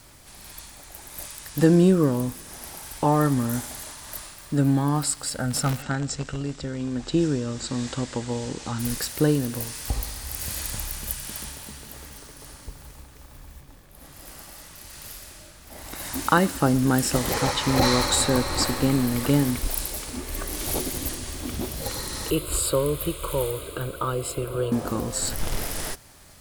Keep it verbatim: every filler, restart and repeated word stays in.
The mural, armor, the masks and some fancy glittering materials on top of all unexplainable. I find myself touching the rock surface again and again. Its salty cold and icy wrinkles